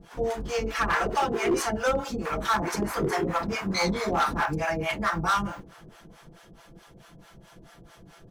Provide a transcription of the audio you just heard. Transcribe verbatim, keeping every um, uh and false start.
โอเคค่ะแล้วตอนนี้ดิฉันเริ่มหิวแล้วค่ะดิฉันสนใจรับเมนูเนื้อวัวค่ะมีอะไรแนะนำบ้าง